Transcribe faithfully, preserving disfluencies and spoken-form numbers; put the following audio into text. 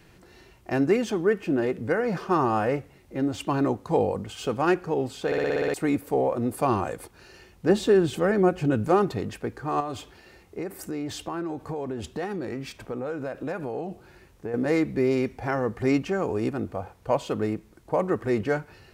And these originate very high in the spinal cord, cervical six, three, four, and five. This is very much an advantage because if the spinal cord is damaged below that level, there may be paraplegia or even possibly quadriplegia,